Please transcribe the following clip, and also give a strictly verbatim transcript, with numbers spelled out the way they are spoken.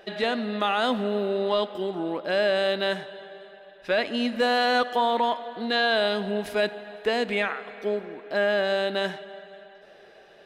جمعه وقرآنه فإذا قرأناه فاتبع قرآنه